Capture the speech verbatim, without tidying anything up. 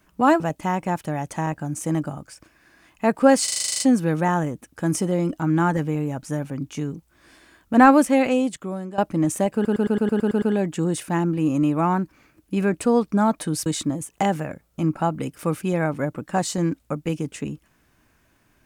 Why attack after attack on synagogues? Her questions were valid, considering I'm not a very observant Jew. When I was her age, growing up in a secular Jewish family in Iran, we were told not to speak ever in public for fear of repercussion or bigotry.